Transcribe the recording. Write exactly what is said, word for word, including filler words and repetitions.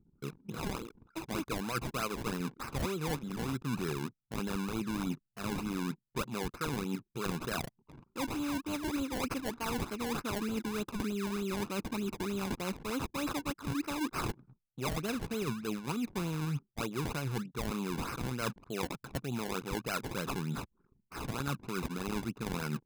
you know, like uh, Mark Stout was saying, smaller goals, the more you can do, and then maybe as you get more training, it'll tell. Would you give any words of advice for those who maybe it could be over twenty twenty as their first place of a conference? You know, I gotta say, the one thing I wish I had done was sign up for a couple more workout sessions, sign up for as many as we can,